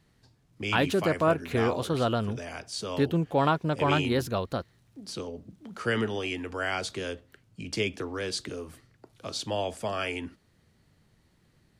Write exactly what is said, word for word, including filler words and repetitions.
आयच्या तेंपार खेळ असो जाला न्हू, तेतून कोणाक ना कोणाक yes गावतात. So criminally in Nebraska, you take the risk of a small fine